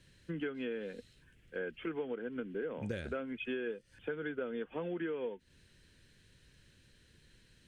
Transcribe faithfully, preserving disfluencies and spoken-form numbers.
경에 출범을 했는데요. 네. 그 당시에 새누리당의 황우력